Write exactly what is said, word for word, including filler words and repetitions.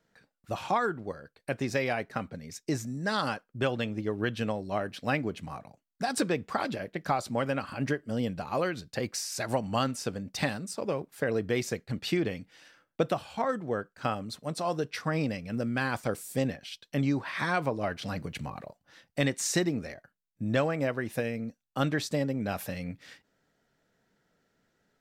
The hard work at these A I companies is not building the original large language model. That's a big project. It costs more than one hundred million dollars. It takes several months of intense, although fairly basic computing. But the hard work comes once all the training and the math are finished and you have a large language model and it's sitting there, knowing everything, understanding nothing.